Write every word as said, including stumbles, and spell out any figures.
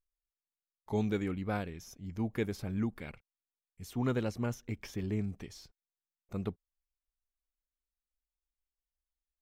Conde de Olivares y Duque de Sanlúcar, es una de las más excelentes, tanto